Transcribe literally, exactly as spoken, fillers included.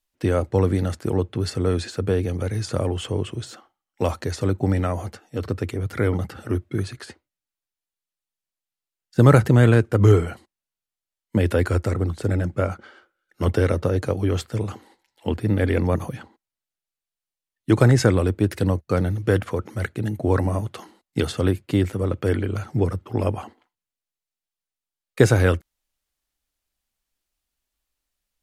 ja polviin asti ulottuvissa löysissä beigenvärisissä alushousuissa. Lahkeessa oli kuminauhat, jotka tekivät reunat ryppyisiksi. Se mörähti meille, että böö. Meitä eikä tarvinnut sen enempää noteerata eikä ujostella. Oltiin neljän vanhoja. Jukan isällä oli pitkänokkainen Bedford-merkkinen kuorma-auto, jossa oli kiiltävällä pellillä vuorattu lava. Kesähelta